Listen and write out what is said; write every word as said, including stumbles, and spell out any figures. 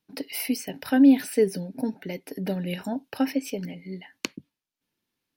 fut sa première saison complète dans les rangs professionnels.